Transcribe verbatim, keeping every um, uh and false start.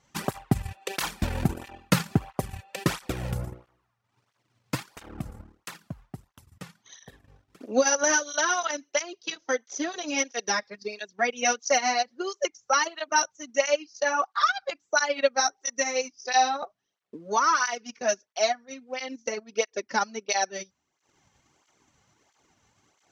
Well, hello, and thank you for tuning in to Doctor Gina's Radio Chat. Who's excited about today's show? I'm excited about today's show. Why? Because every Wednesday we get to come together